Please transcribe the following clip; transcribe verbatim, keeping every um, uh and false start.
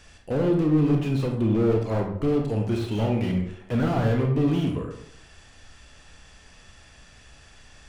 All the religions of the world are built on this longing, and I am a believer.